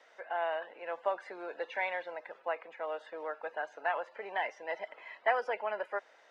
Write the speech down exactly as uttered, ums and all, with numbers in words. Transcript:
Uh, you know, folks who, the trainers and the flight controllers who work with us, and that was pretty nice. And it, that was like one of the first